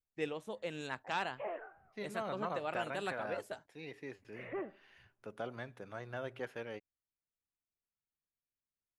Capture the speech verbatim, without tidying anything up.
del oso en la cara. Sí, Esa no, cosa no, te va a arrancar la cabeza. Sí, sí, sí. Totalmente, no hay nada que hacer ahí.